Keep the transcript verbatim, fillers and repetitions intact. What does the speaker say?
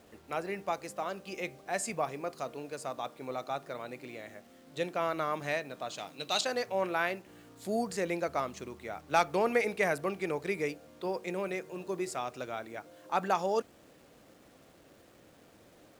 नाजरीन, पाकिस्तान की एक ऐसी बाहिम्मत खातून के साथ आपकी मुलाकात करवाने के लिए आए हैं जिनका नाम है नताशा। नताशा ने ऑनलाइन फूड सेलिंग का काम शुरू किया। लॉकडाउन में इनके हस्बैंड की नौकरी गई तो इन्होंने उनको भी साथ लगा लिया। अब लाहौर